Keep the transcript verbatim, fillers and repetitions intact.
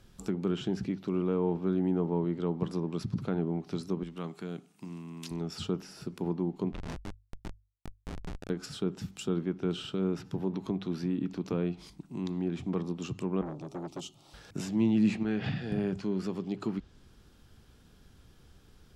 Tych Bereszyński, który Leo wyeliminował i grał bardzo dobre spotkanie, bo mógł też zdobyć bramkę, zszedł z powodu kontuzji. Zszedł w przerwie też z powodu kontuzji i tutaj mieliśmy bardzo duże problemy, dlatego też zmieniliśmy tu zawodnikowi